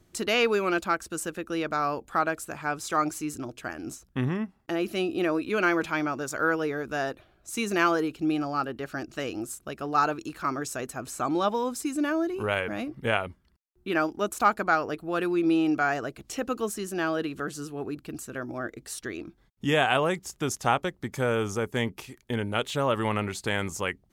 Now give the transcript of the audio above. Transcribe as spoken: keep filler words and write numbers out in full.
Today, we want to talk specifically about products that have strong seasonal trends. Mm-hmm. And I think, you know, you and I were talking about this earlier, that seasonality can mean a lot of different things. Like a lot of e-commerce sites have some level of seasonality. Right. Right. Yeah. You know, let's talk about like what do we mean by like a typical seasonality versus what we'd consider more extreme. Yeah, I liked this topic because I think in a nutshell, everyone understands like